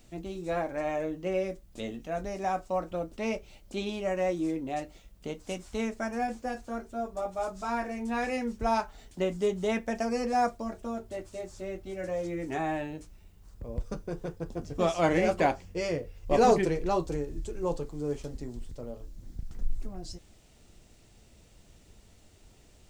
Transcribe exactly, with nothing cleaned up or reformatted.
Tigarelle, Beltra de la Portote, Tirare Unel, Tete Parata Torto, Baba Barengarimpla, de de de Petra de la Portote, Tete Tirare Unel. En realtà. Et l'autre, l'autre, l'autre que vous avez chanté vous tout à l'heure. Comment c'est?